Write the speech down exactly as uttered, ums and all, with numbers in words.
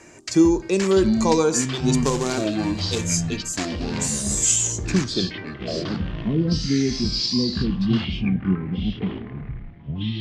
To invert colors in this program, it's it's too simple. All you have to do is just locate this champion.